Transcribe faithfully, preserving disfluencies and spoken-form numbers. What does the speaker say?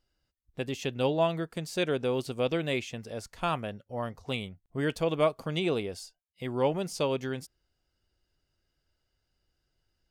that they should no longer consider those of other nations as common or unclean. We are told about Cornelius, a Roman soldier in